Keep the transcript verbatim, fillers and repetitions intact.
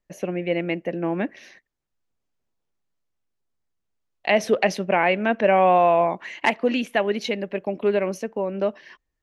adesso non mi viene in mente il nome. È su, è su Prime, però ecco lì stavo dicendo per concludere un secondo,